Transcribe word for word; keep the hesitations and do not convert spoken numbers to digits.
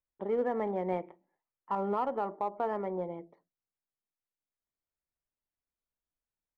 Riu de Manyanet, al nord del poble de Manyanet.